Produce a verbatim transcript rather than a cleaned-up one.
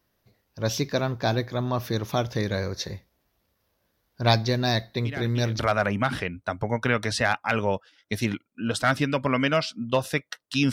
રસીકરણ કાર્યક્રમમાં ફેરફાર થઈ રહ્યો છે. રાજ્યના acting premier entrada a la imagen, tampoco creo que sea algo, es decir, lo están haciendo por lo menos doce, quince